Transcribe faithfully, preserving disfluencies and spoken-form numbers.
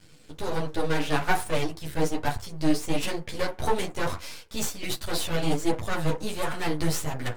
Tout rend hommage à Raphaël qui faisait partie de ces jeunes pilotes prometteurs qui s'illustrent sur les épreuves hivernales de sable.